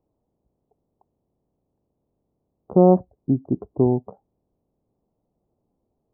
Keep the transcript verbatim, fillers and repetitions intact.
Карт и ТикТок.